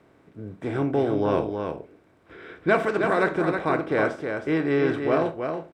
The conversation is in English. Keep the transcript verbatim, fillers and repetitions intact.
down below. Now for the product of the podcast, it is, well,